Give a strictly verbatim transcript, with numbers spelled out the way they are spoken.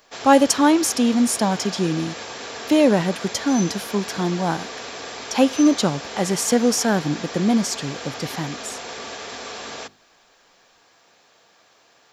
By the time Stephen started uni, Vera had returned to full-time work, taking a job as a civil servant with the Ministry of Defence.